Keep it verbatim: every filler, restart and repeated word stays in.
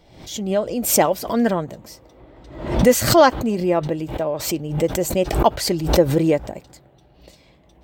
emosioneel en selfs aanrandings. Dis glad nie rehabilitasie nie, dit is net absolute wreedheid.